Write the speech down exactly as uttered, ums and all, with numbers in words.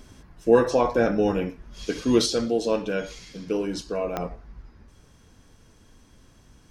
Four o'clock that morning, the crew assembles on deck and Billy is brought out.